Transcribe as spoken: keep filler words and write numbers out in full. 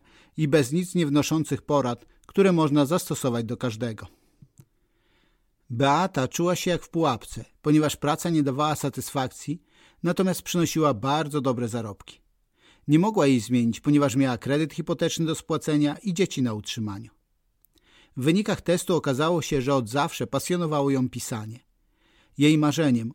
i bez nic nie wnoszących porad, które można zastosować do każdego. Beata czuła się jak w pułapce, ponieważ praca nie dawała satysfakcji, natomiast przynosiła bardzo dobre zarobki. Nie mogła jej zmienić, ponieważ miała kredyt hipoteczny do spłacenia i dzieci na utrzymaniu. W wynikach testu okazało się, że od zawsze pasjonowało ją pisanie. Jej marzeniem,